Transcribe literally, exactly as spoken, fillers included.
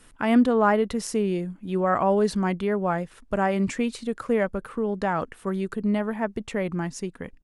I am delighted to see you. You are always my dear wife, but I entreat you to clear up a cruel doubt, for you could never have betrayed my secret.